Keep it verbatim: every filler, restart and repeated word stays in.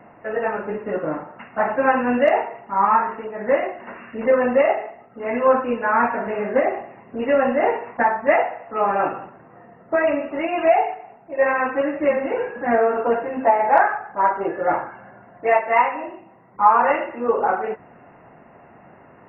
நம்ம பிரிச்சிருக்கிறோம். First one வந்து R அப்படிங்கிறது, இது வந்து என்ஓசி நாட் அப்படிங்கிறது, இது வந்து சப்ஜெக்ட் ப்ரோனம். ஸோ இந்த த்ரீ வே இதை நம்ம பிரிச்சு எழுதி ஒரு question டேக்கா மாற்றிருக்கிறோம். Taking R and you அப்படி